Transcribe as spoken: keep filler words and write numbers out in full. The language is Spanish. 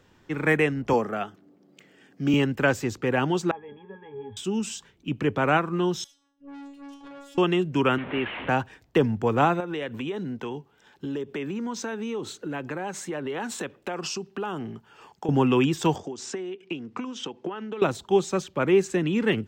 redentora. Mientras esperamos la venida de Jesús y prepararnos durante esta temporada de Adviento, le pedimos a Dios la gracia de aceptar su plan, como lo hizo José, incluso cuando las cosas parecen ir en